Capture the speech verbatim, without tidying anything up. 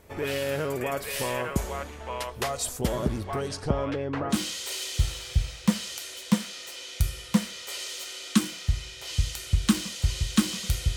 Damn, watch for, watch for these brakes coming right.